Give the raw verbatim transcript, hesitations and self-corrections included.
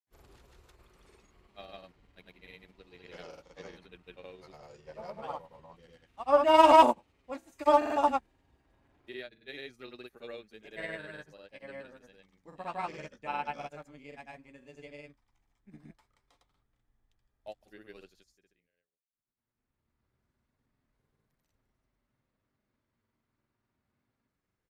Um, like a game, literally, uh, it was a bit of uh, yeah, I don't know what's going on here. Oh no! What's going on? Yeah, today's literally frozen in the air. We're probably gonna die by the time we get back into this game. All three of us just sitting there.